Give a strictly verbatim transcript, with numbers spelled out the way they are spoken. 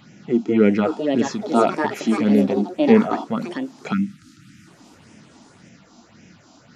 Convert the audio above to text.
A P Rajah beserta F C Ghana dan N Ahmad Khan.